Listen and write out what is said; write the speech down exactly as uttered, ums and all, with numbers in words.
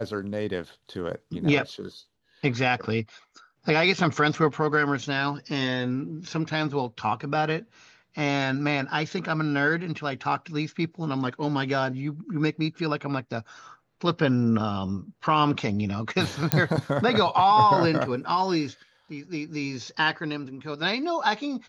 are native to it. You know, yep. It's just exactly. Like I get some friends who are programmers now, and sometimes we'll talk about it. And man, I think I'm a nerd until I talk to these people, and I'm like, oh my god, you you make me feel like I'm like the flipping um, prom king, you know, because they go all into it, and all these these these acronyms and codes. And I know I can